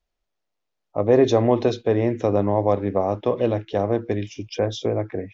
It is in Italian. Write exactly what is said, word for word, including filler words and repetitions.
Avere già molta esperienza da nuovo arrivato è la chiave per il successo e la crescita.